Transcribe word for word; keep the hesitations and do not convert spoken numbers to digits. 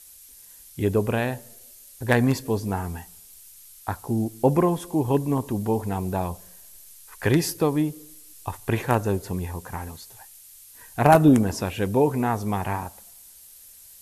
Je dobré, ak aj my spoznáme, akú obrovskú hodnotu Boh nám dal v Kristovi a v prichádzajúcom jeho kráľovstve. Radujme sa, že Boh nás má rád.